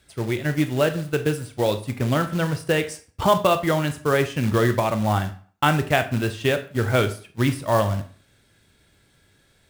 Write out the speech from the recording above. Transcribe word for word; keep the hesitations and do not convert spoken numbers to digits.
It's where we interview the legends of the business world so you can learn from their mistakes, pump up your own inspiration, and grow your bottom line. I'm the captain of this ship, your host, Reese Arlen.